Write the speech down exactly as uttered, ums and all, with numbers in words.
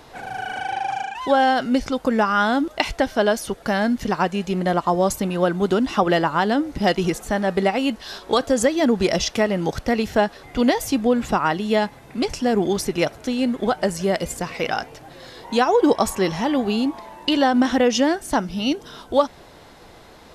ومثل كل عام احتفل السكان في العديد من العواصم والمدن حول العالم في هذه السنة بالعيد، وتزينوا بأشكال مختلفة تناسب الفعالية مثل رؤوس اليقطين وأزياء الساحرات. يعود أصل الهالوين إلى مهرجان سامهين، و